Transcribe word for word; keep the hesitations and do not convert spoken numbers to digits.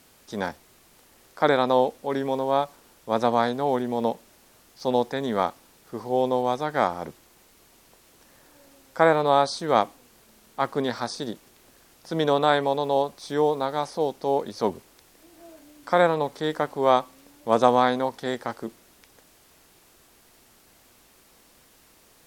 着ない。彼らの織物は災いの織物、その手には不法の技がある。彼らの足は悪に走り、罪のない者の血を流そうと急ぐ。彼らの計画は災いの計画。